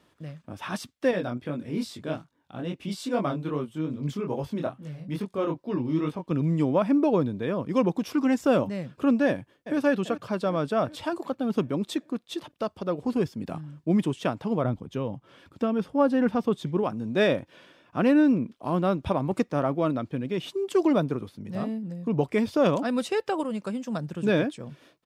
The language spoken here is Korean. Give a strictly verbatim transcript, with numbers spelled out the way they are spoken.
네. 사십 대 남편 A씨가 아내 B씨가 만들어준 음식을 먹었습니다. 네. 미숫가루, 꿀, 우유를 섞은 음료와 햄버거였는데요. 이걸 먹고 출근했어요. 네. 그런데 회사에 도착하자마자 체한 것 같다면서 명치 끝이 답답하다고 호소했습니다. 음. 몸이 좋지 않다고 말한 거죠. 그 다음에 소화제를 사서 집으로 왔는데 아내는 아, 난 밥 안 먹겠다라고 하는 남편에게 흰죽을 만들어줬습니다. 네, 네. 그걸 먹게 했어요. 아니 뭐 체했다 그러니까 흰죽 만들어줬겠죠. 네.